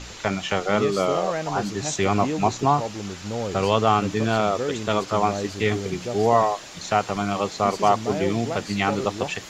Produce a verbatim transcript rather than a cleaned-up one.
كان شغال عندي صيانة في مصنع. فالوضع عندنا بشتغل طبعا ست أيام في الأسبوع، الساعة تمانية لغاية الساعة أربعة كل يوم، فالدنيا عندي ضغطة بشكل